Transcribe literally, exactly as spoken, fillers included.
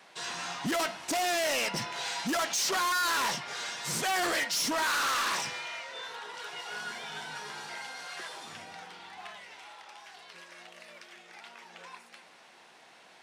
You're dead. You're dry. Very dry.